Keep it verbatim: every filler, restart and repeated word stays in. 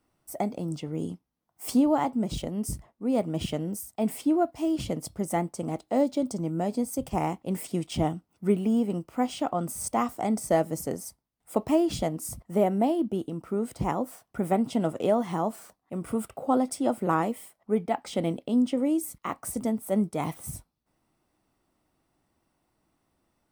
and injury. Fewer admissions, readmissions, and fewer patients presenting at urgent and emergency care in future, relieving pressure on staff and services. For patients, there may be improved health, prevention of ill health, improved quality of life, reduction in injuries, accidents, and deaths.